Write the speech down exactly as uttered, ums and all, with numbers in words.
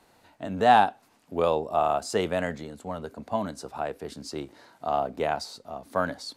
And that will uh, save energy. It's one of the components of high efficiency uh, gas uh, furnace.